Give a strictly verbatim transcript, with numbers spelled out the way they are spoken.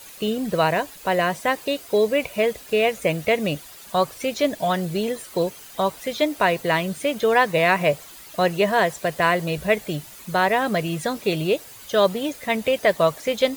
team द्वारा पलासा के Covid health care centre में ऑक्सीजन ऑन व्हील्स को ऑक्सीजन पाइपलाइन से जोड़ा गया है और यह अस्पताल में भर्ती बारह मरीजों के लिए चौबीस घंटे तक ऑक्सीजन